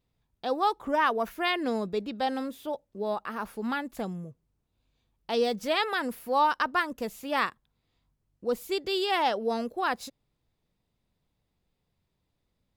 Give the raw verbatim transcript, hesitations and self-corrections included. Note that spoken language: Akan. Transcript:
ɛwɔ kuro a wɔfrɛ no Bedibenom so wɔ Ahafo-mantam mu. Ɛyɛ Germanfoɔ abankɛse a wɔsi de yɛɛ wɔn nkoakye